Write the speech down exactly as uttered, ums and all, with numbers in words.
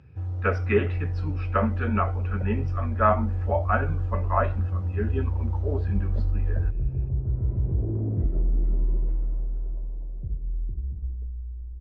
Das Geld hierzu stammte nach Unternehmensangaben vor allem von reichen Familien und Großindustriellen.